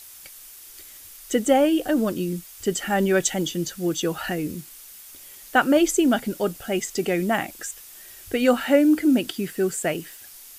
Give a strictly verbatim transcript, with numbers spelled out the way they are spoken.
Today, I want you to turn your attention towards your home. That may seem like an odd place to go next, but your home can make you feel safe.